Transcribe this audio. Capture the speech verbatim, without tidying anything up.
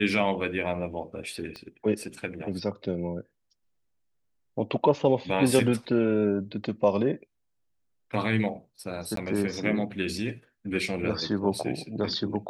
déjà, on va dire un avantage. C'est, c'est, Oui, c'est très bien ça. exactement. Ouais. En tout cas, ça m'a fait Ben, plaisir c'est de te, de te parler. pareillement. Ça, ça m'a C'était, fait c'est, vraiment plaisir d'échanger merci avec toi. C'est, beaucoup, c'est très merci cool. beaucoup.